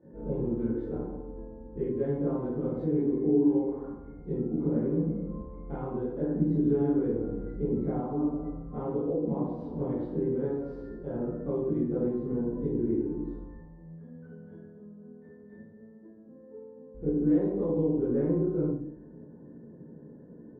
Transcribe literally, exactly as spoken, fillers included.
onder druk staan. Ik denk aan de krankzinnige oorlog in Oekraïne, aan de etnische zuiveringen in Gaza, aan de opmars van extreem rechts en autoritarisme in de wereld. Het lijkt alsof de lijntjes en